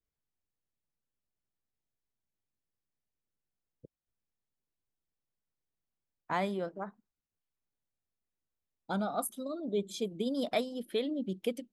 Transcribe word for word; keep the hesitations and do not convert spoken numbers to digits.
ايوه صح. انا اصلا بتشدني اي فيلم بيتكتب